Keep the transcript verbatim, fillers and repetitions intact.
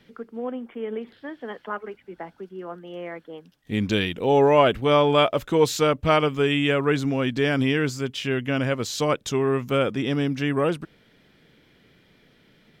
Good morning to your listeners, and it's lovely to be back with you on the air again. Indeed. All right. Well, uh, of course, uh, part of the uh, reason why you're down here is that you're going to have a site tour of uh, the M M G Rosebery.